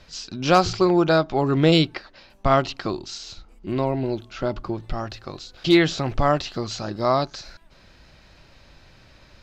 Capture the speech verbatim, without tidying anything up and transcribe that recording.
just load up or make particles, normal trapcode particles. Here's some particles I got.